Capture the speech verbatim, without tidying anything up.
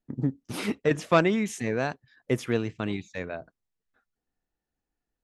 It's funny you say that. It's really funny you say that.